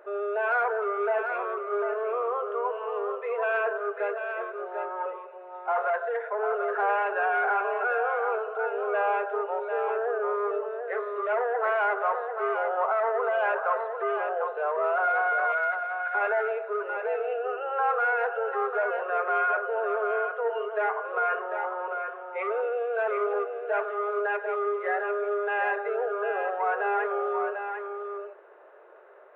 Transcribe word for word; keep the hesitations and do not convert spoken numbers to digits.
النار التي كنتم بها تكذبون أفسحر هذا أم أنتم لا تبصرون اصلوها فاصبروا أو لا تصبروا سواء عليكم إنما تجزون ما كنتم تعملون إن المتقين في جنات ونعيم